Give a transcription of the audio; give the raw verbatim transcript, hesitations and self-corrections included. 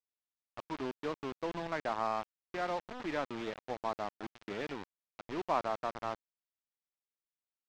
အခုလိုပြောဆိုသုံးလုံးလိုက်တာဟာဆရာတော်ဦးဝီရသူရဲ့အပေါ်မှာသာမူတည်တယ်လို့အမျိုးဘာသာသာသနာ